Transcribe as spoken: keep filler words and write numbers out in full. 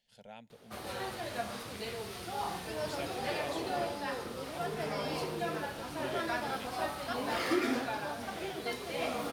geraamte om.